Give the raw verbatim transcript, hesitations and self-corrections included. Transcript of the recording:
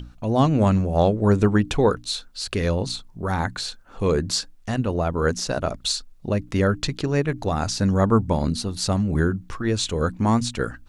Along one wall were the retorts, scales, racks, hoods, and elaborate setups, like the articulated glass and rubber bones of some weird prehistoric monster.